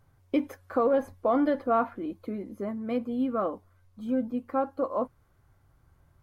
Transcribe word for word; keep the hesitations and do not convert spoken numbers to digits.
It corresponded roughly to the medieval Giudicato of